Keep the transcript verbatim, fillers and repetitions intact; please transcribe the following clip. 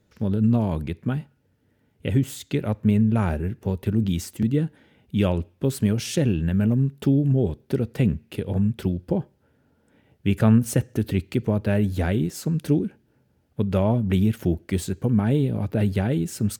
som hadde naget meg. Jeg husker at min lærer på teologistudiet hjalp oss med å skjelne mellom to måter å tenke om tro på. Vi kan sette trykket på at det er jeg som tror, og da blir fokuset på meg, og at det er jeg som